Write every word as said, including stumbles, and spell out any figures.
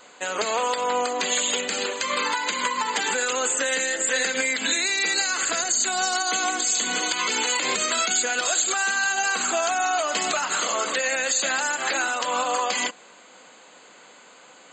ועושה את זה מבלי לחשוש, שלוש מערכות בחודש הקרוב.